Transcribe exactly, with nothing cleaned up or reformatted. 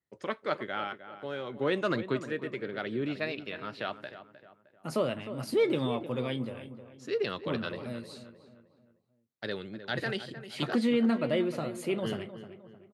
トラック枠がこのごえんなのにこいつで出てくるから有利じゃねみたいな話はあったよ。あ、そうだね。まあ、スウェーデンはこれがいいんじゃない？スウェーデンはこれだね。あ、でも、あれだね。ひゃくじゅうえんなんかだいぶさ、性能差ね。